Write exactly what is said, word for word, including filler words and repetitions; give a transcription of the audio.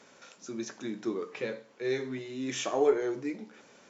so basically we took a cab and we showered and everything